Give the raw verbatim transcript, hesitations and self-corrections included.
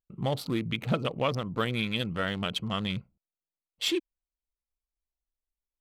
mostly because it wasn't bringing in very much money. She